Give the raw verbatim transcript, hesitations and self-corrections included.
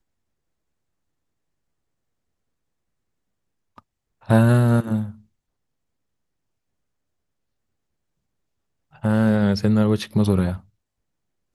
Ha, ha, senin araba çıkmaz oraya.